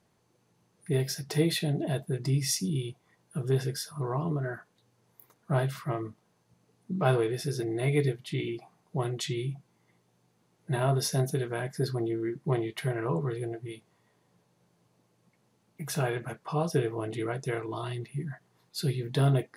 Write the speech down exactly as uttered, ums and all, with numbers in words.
the excitation at the D C of this accelerometer, right, from, by the way, this is a negative G, one G. Now the sensitive axis, when you re, when you turn it over, is going to be excited by positive one G, right? They're aligned here. So you've done a,